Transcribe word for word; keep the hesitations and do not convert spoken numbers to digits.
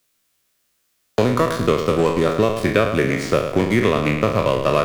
Olin kaksitoistavuotias lapsi Dublinissa, kun Irlannin tasavalta